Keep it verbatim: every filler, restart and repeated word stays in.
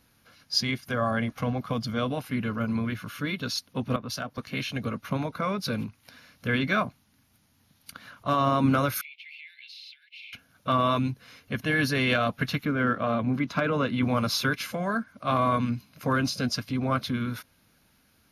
see if there are any promo codes available for you to rent a movie for free. Just open up this application and go to promo codes, and there you go. Um, another feature here is search. Um, if there is a uh, particular uh, movie title that you want to search for, um, for instance, if you want to